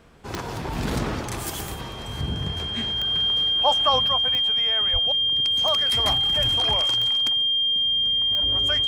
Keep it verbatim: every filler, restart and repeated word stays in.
Hostile dropping into the area. Targets are up. Get to work. Proceed